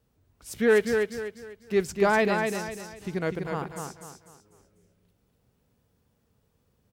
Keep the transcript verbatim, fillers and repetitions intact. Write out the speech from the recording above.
Spirit, Spirit gives, gives guidance. guidance. He can open, he can open hearts. hearts.